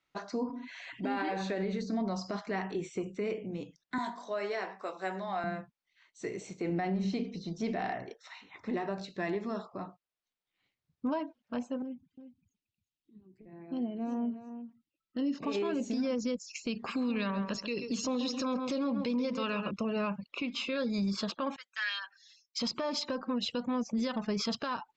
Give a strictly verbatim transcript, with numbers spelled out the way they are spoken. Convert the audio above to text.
partout. Bah, je Mhm. suis allée justement dans ce parc-là et c'était mais incroyable, quoi. Vraiment, euh, c'est- c'était magnifique. Puis tu te dis, bah, il y a que là-bas que tu peux aller voir, quoi. Ouais, ouais, c'est vrai. Donc, Oh là là. euh, Non, mais franchement, et les pays sinon, asiatiques, c'est cool, hein, parce que ils sont justement tellement baignés dans leur dans leur culture, ils cherchent pas en fait à, ils cherchent pas, je sais pas comment, je sais pas comment te dire, enfin, ils cherchent pas